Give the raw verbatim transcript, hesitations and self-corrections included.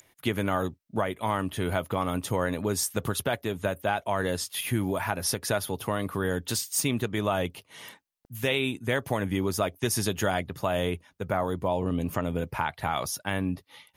given our right arm to have gone on tour. And it was the perspective that that artist who had a successful touring career just seemed to be like, they, their point of view was like, this is a drag to play the Bowery Ballroom in front of a packed house. And